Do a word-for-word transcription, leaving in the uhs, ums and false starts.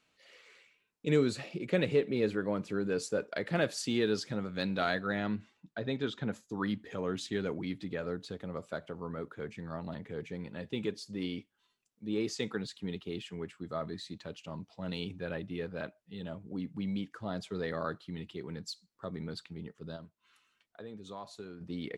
And it was, it kind of hit me as we're going through this, that I kind of see it as kind of a Venn diagram. I think there's kind of three pillars here that weave together to kind of effective remote coaching or online coaching. And I think it's the, the asynchronous communication, which we've obviously touched on plenty, that idea that, you know, we, we meet clients where they are, communicate when it's probably most convenient for them. I think there's also the